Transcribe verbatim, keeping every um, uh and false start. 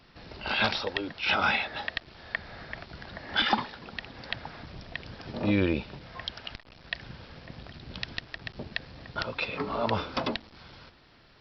Absolute giant. Beauty. Okay, Mama.